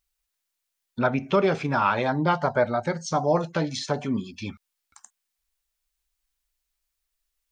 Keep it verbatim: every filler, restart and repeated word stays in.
La vittoria finale è andata per la terza volta agli Stati Uniti.